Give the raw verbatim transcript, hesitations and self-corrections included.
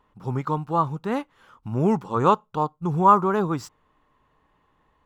ভূমিকম্প আহোঁতে মোৰ ভয়ত তত নোহোৱাৰ দৰে হৈছে।